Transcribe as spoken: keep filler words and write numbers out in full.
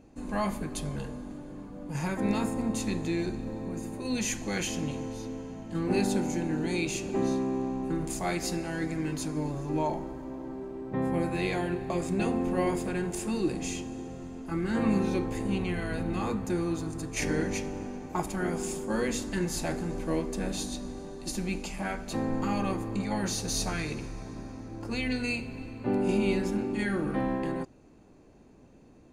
Prophet to men, I have nothing to do with foolish questionings and lists of generations and fights and arguments about the law, for they are of no profit and foolish. A man whose opinion are not those of the church, after a first and second protest, is to be kept out of your society. Clearly, he is an error and a